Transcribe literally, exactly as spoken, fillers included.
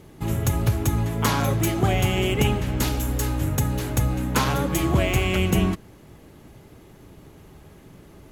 I'll be waiting. I'll be waiting.